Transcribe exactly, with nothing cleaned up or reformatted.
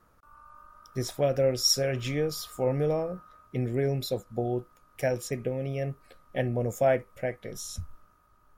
This furthers Sergius' formula in realms of both Chalcedonian and Monophysite practice.